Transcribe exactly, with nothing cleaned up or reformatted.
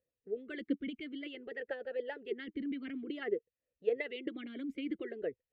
உங்களுக்கு பிடிக்கவில்லை என்பதற்காகவெல்லாம் என்னால் திரும்பி வர முடியாது. என்ன வேண்டுமானாலும் செய்து கொள்ளுங்கள்.